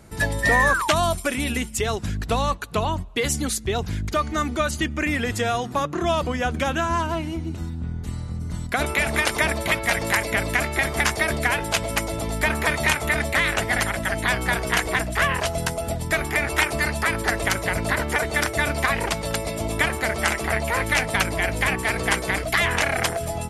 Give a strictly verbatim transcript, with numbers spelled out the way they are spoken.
Кто-кто прилетел, кто-кто песню спел, кто к нам в гости прилетел, попробуй отгадай. Кар-кар-кар-кар-кар-кар-кар-кар-кар-кар-кар-кар-кар. Кар-кар-кар-кар-кар-кар-кар-кар-кар-кар-кар.